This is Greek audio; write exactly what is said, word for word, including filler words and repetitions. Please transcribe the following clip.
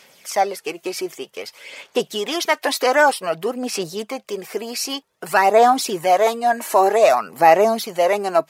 τις άλλες καιρικές συνθήκες. Και κυρίως να τον στερεώσουν. Ο Ντούρμις ηγείται την χρήση βαρέων σιδερένιων φορέων, βαρέων σιδερένιων